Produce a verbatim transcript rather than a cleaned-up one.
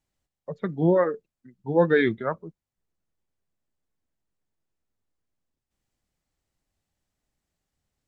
अच्छा, गोवा। गोवा गए हो क्या आप?